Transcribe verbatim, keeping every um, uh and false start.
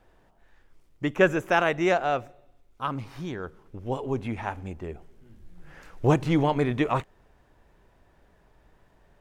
Because it's that idea of, I'm here. What would you have me do? What do you want me to do?